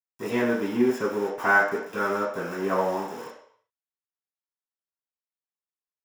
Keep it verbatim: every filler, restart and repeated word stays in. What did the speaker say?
They handed the youth a little packet done up in a yellow envelope.